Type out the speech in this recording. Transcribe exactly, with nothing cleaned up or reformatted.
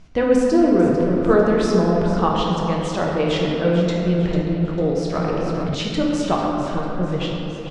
There was still room for further small precautions against starvation owing to the impending coal strike, and she took stock of her provisions.